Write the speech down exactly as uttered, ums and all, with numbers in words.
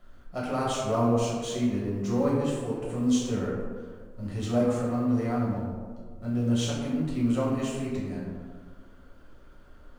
At last Rollo succeeded in drawing his foot from the stirrup and his leg from under the animal, and in a second he was on his feet again.